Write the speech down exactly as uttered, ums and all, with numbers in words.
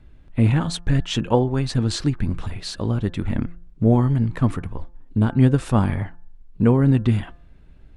A house pet should always have a sleeping place allotted to him, warm and comfortable, not near the fire, nor in the damp.